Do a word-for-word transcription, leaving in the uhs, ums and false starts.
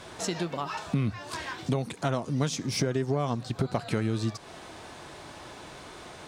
ses deux bras. Mmh. Donc, alors, moi, je, je suis allé voir un petit peu par curiosité